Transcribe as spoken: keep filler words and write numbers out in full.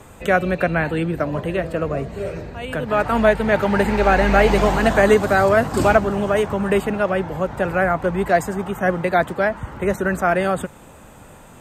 क्या तुम्हें करना है तो ये भी बताऊंगा, ठीक है। चलो भाई बताता हूँ भाई तुम्हें अकोमोडेशन के बारे में। भाई देखो मैंने पहले ही बताया हुआ है, दोबारा बोलूँगा भाई, अकोमोडेशन का भाई बहुत चल रहा है यहाँ पे अभी क्राइसिस, क्योंकि फाइव घंटे का आ चुका है, ठीक है। स्टूडेंट्स आ रहे हैं और